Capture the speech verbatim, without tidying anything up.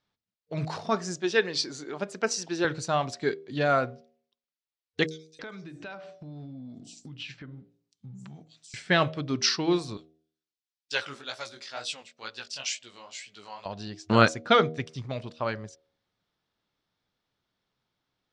On croit que c'est spécial, mais je en fait, c'est pas si spécial que ça, hein, parce qu'il y a il y a quand même des tafs où où tu fais beau tu fais un peu d'autres choses. C'est-à-dire que le la phase de création, tu pourrais dire: «Tiens, je suis devant je suis devant un ordi» et cetera. Ouais. C'est quand même techniquement ton travail, mais c'est